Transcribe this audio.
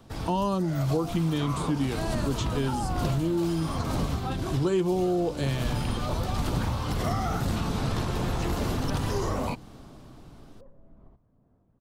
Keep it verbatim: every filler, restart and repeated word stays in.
on Working Name Studios, which is a new label and